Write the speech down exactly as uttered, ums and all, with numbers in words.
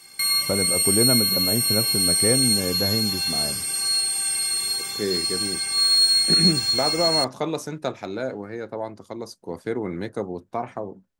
فنبقى كلنا متجمعين في نفس المكان، ده هينجز معانا. اوكي جميل. بعد بقى ما تخلص انت الحلاق وهي طبعا تخلص الكوافير والميك اب والطرحه